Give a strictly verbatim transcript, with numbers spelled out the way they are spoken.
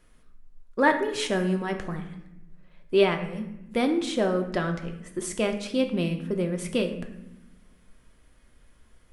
Let me show you my plan. The Abbé then showed Dantes the sketch he had made for their escape.